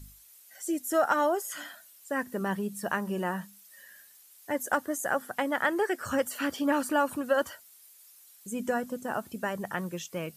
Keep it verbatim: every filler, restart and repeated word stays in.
»Sieht so aus«, sagte Marie zu Angela, »als ob es auf eine andere Kreuzfahrt hinauslaufen wird.« Sie deutete auf die beiden Angestellten,